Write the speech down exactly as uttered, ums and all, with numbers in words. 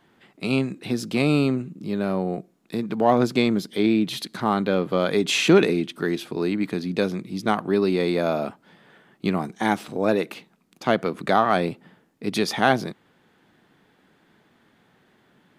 And his game, you know, it, while his game is aged kind of, uh, it should age gracefully because he doesn't, he's not really a, uh, you know, an athletic type of guy. It just hasn't.